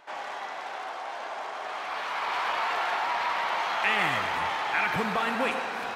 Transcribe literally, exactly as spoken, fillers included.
And at a combined weight